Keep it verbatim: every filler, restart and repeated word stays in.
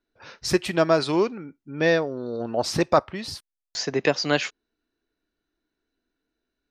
C'est une Amazone, mais on n'en sait pas plus. C'est des personnages